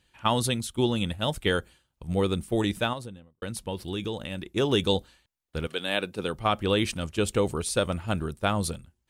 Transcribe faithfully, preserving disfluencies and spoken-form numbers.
housing, schooling, and health care of more than forty thousand immigrants, both legal and illegal, that have been added to their population of just over seven hundred thousand.